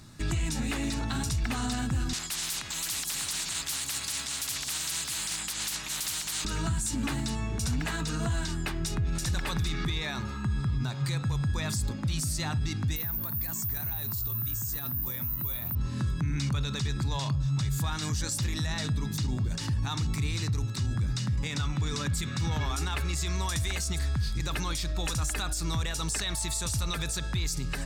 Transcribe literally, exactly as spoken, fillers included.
Это под ви пи эн на ка пэ пэ в сто пятьдесят би пи эм, пока сгорают сто пятьдесят бэ эм пэ. Ммм, под это петло мои фаны уже стреляют друг в друга, а мы грели друг друга, и нам было тепло. Она внеземной вестник и давно ищет повод остаться, но рядом с эм си все становится песней.